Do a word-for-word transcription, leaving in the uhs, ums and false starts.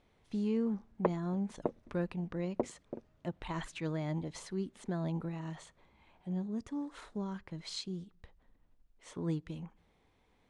Few mounds of broken bricks, a pasture land of sweet-smelling grass, and a little flock of sheep sleeping.